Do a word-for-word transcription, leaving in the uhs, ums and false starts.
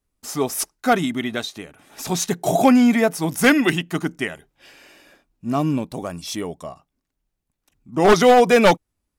スをすっかりいぶり出してやる。そしてここにいるやつを全部ひっくくってやる。何の咎にしようか。路上での